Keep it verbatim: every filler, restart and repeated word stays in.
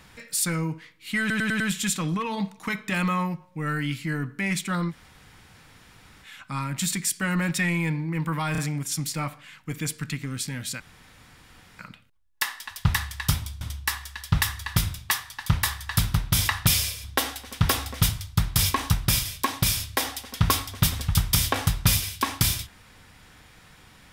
So here's just a little quick demo where you hear bass drum. Uh, just experimenting and improvising with some stuff with this particular snare sound.